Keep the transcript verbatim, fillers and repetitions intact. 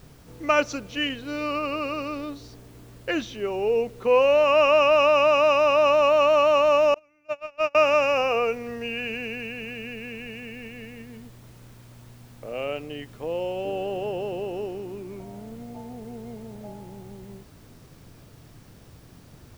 Master Jesus, it's your call on me, and he called